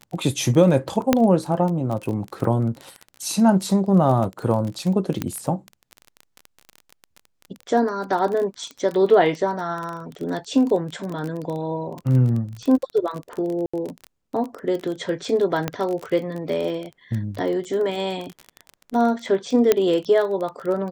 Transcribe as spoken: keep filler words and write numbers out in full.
혹시 주변에 털어놓을 사람이나 좀 그런 친한 친구나 그런 친구들이 있어? 있잖아. 나는 진짜 너도 알잖아. 누나 친구 엄청 많은 거. 음, 친구도 많고, 어? 그래도 절친도 많다고 그랬는데, 음, 나 요즘에 막 절친들이 얘기하고 막 그러는